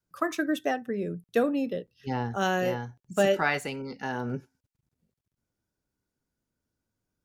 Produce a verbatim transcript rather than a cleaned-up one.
corn sugar is bad for you. Don't eat it. Yeah. Uh, yeah. But, surprising. Um,